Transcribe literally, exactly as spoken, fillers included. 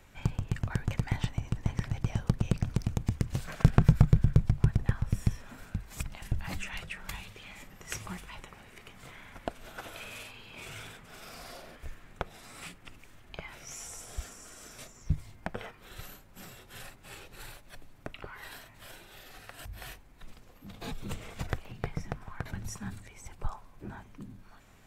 or we can mention it in the next video, okay? What else? If I try to write here, this part, I don't know if you can. A S M R. A S M R, but it's not visible. Not,